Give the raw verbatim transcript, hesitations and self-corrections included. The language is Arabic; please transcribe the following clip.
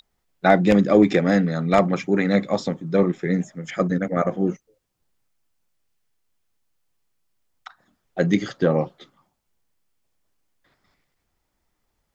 لاعب جامد قوي كمان، يعني لاعب مشهور هناك اصلا في الدوري الفرنسي، مفيش حد هناك ما يعرفوش. اديك اختيارات.